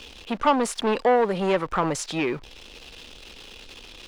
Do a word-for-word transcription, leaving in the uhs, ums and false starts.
He promised me all that he ever promised you.